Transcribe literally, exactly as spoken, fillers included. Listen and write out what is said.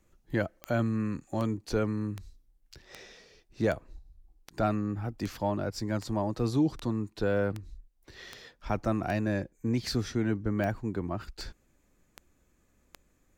Ja, ähm, und ähm, ja, dann hat die Frauenärztin ganz normal untersucht und äh, hat dann eine nicht so schöne Bemerkung gemacht.